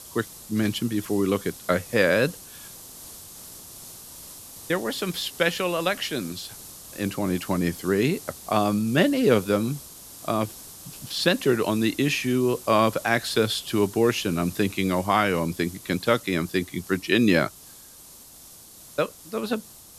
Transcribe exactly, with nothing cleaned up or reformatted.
quick mention before we look at ahead. There were some special elections in twenty twenty-three, uh, many of them uh, centered on the issue of access to abortion. I'm thinking Ohio, I'm thinking Kentucky, I'm thinking Virginia. That, that was a